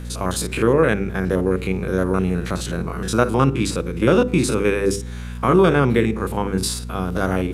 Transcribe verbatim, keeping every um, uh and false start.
are secure and, and they're working, they're running in a trusted environment. So that's one piece of it. The other pice of it is, how do I know I'm getting performance uh, that I